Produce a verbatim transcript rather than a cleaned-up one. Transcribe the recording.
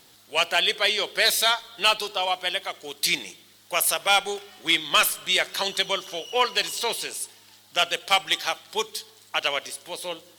watalipa hiyo pesa na tutawapeleka kotini, kwa sababu we must be accountable for all the resources that the public have put at our disposal